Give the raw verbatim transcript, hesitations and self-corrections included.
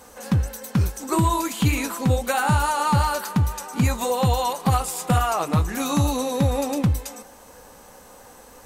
В глухих лугах его остановлю.